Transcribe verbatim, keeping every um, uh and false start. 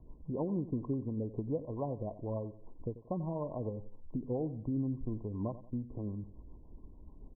The only conclusion they could yet arrive at was that somehow or other the old demon Fruiter must be tamed.